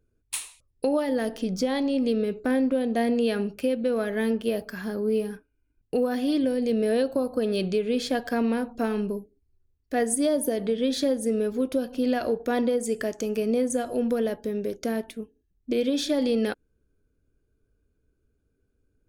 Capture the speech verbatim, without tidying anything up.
Ua la kijani limepandwa ndani ya mkebe wa rangi ya kahawia. Ua hilo limewekwa kwenye dirisha kama pambo. Pazia za dirisha zimevutwa kila upande zikatengeneza umbo la pembe tatu. Dirisha lina